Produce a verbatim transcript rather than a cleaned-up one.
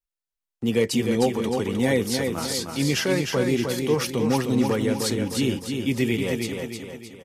Негативный опыт укореняется в нас и мешает поверить в то, что можно не бояться людей и доверять им.